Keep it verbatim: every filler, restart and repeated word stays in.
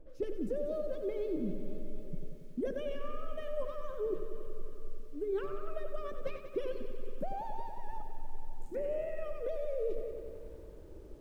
She do to me. You're the only one, the only one that can feel, feel me.